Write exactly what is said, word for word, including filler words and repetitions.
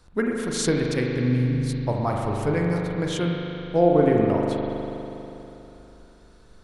Will you facilitate the means of my fulfilling that mission, or will you not?